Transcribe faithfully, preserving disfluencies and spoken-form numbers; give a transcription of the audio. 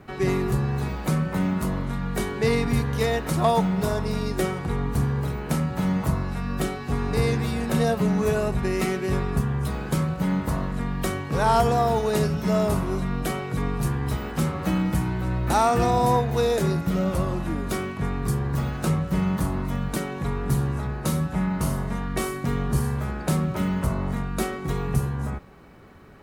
Baby, maybe you can't talk none either. Maybe you never will, baby. But I'll always love you. I'll always love you.